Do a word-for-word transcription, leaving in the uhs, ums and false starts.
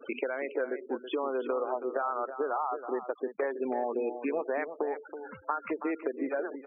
che chiaramente dall'espulsione del loro capitano Argelà al trentasettesimo del primo tempo, anche se per dire